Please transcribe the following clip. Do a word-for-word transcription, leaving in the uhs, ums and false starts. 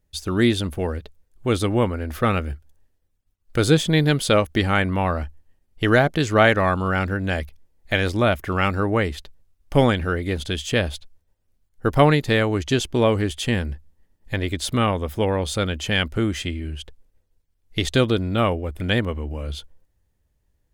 The reason for it was the woman in front of him. Positioning himself behind Mara, he wrapped his right arm around her neck and his left around her waist, pulling her against his chest. Her ponytail was just below his chin, and he could smell the floral-scented shampoo she used. He still didn't know what the name of it was.